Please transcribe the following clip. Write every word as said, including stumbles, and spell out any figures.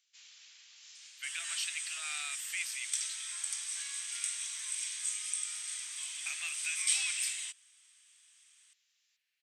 וגם מה שנקרא פיזיות. המרדנות